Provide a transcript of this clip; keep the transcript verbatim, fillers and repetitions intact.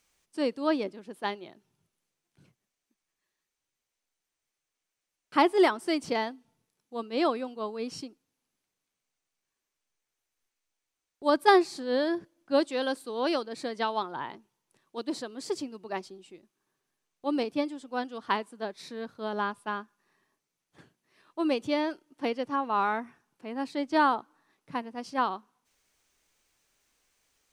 最多也就是三年。孩子两岁前，我没有用过微信，我暂时隔绝了所有的社交往来，我对什么事情都不感兴趣。我每天就是关注孩子的吃喝拉撒，我每天陪着他玩，陪他睡觉，看着他笑。